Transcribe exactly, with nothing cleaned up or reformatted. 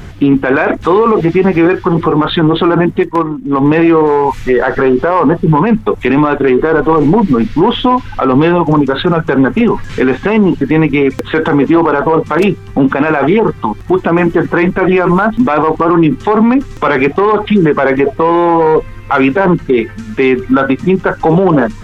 instalar todo lo que tiene que ver con información, no solamente con los medios eh, acreditados en este momento. Queremos acreditar a todo el mundo, incluso a los medios de comunicación alternativos. El streaming que tiene que ser transmitido para todo el país, un canal abierto. Justamente en treinta días más va a evacuar un informe para que todo Chile, para que todo habitante de las distintas comunas